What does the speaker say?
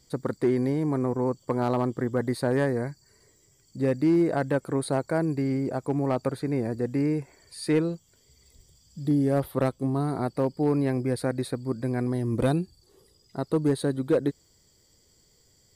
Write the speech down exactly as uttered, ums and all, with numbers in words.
seperti ini menurut pengalaman pribadi saya ya. Jadi ada kerusakan di akumulator sini ya. Jadi seal diafragma ataupun yang biasa disebut dengan membran atau biasa juga di